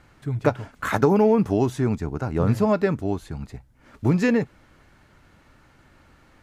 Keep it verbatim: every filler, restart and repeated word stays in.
수용제도. 그러니까 가둬놓은 보호수용제보다 연성화된 보호수용제. 문제는